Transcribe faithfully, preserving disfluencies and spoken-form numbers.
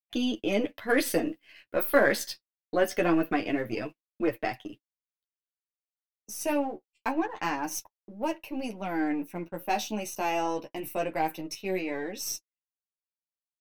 Becky in person. But first, let's get on with my interview with Becky. So I want to ask, what can we learn from professionally styled and photographed interiors